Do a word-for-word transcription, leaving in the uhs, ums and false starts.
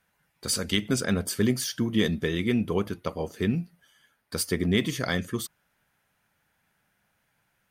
Das Ergebnis einer Zwillingsstudie in Belgien deutet darauf hin, dass der genetische Einfluss